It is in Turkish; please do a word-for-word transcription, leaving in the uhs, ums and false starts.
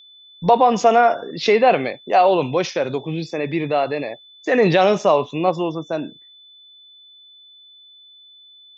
Baban sana şey der mi? Ya oğlum boş ver, dokuzuncu sene bir daha dene. Senin canın sağ olsun. Nasıl olsa sen